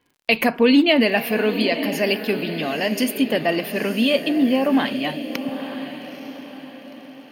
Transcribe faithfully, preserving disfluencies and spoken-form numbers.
È capolinea della ferrovia Casalecchio-Vignola gestita dalle Ferrovie Emilia-Romagna.